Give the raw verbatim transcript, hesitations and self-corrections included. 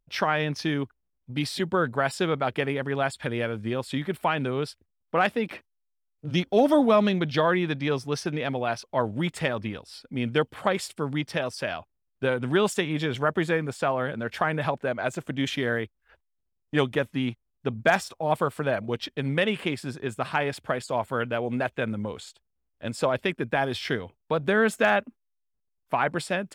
trying to be super aggressive about getting every last penny out of the deal. So you could find those. But I think the overwhelming majority of the deals listed in the M L S are retail deals. I mean, they're priced for retail sale. The, the real estate agent is representing the seller, and they're trying to help them as a fiduciary, you know, get the, the best offer for them, which in many cases is the highest priced offer that will net them the most. And so I think that that is true. But there is that five percent,